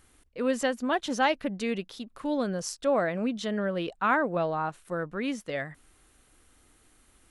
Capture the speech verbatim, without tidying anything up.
It was as much as I could do to keep cool in the store, and we generally are well off for a breeze there.